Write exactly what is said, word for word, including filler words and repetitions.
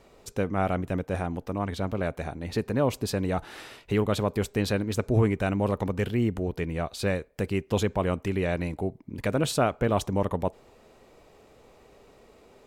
sitten määrää, mitä me tehdään, mutta no ainakin saan pelejä tehdä, niin sitten ne osti sen, ja he julkaisivat justiin sen, mistä puhuinkin, tämän Mortal Kombatin rebootin, ja se teki tosi paljon tiliä, ja niin kuin käytännössä pelasti Mortal Kombat